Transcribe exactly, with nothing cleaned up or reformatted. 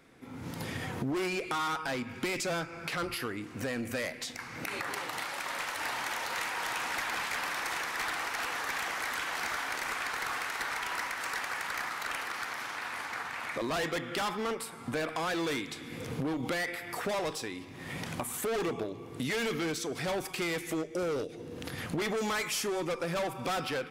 We are a better country than that. The Labor government that I lead will back quality, affordable, universal health care for all. We will make sure that the health budget